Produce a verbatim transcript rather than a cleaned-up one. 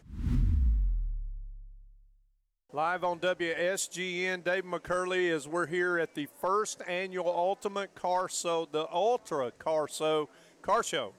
Live on W S G N, Dave McCurley, as we're here at the first annual Ultimate Car Show, the Ultra Car Show, car show